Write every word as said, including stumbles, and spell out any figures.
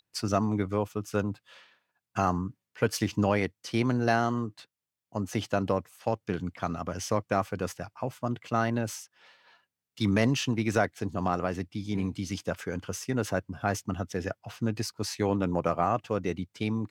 zusammengewürfelt sind, ähm, plötzlich neue Themen lernt und sich dann dort fortbilden kann. Aber es sorgt dafür, dass der Aufwand klein ist. Die Menschen, wie gesagt, sind normalerweise diejenigen, die sich dafür interessieren. Das heißt, man hat sehr, sehr offene Diskussionen, einen Moderator, der die Themen